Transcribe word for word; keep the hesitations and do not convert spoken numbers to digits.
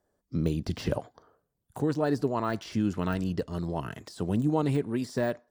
made to chill. Coors Light is the one I choose when I need to unwind. So when you want to hit reset,